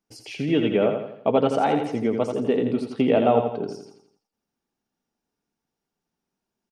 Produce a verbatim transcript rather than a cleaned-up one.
ist schwieriger, aber das Einzige, was in der Industrie erlaubt ist.